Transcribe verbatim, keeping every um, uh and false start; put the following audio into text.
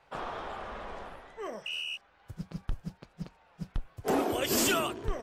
One shot!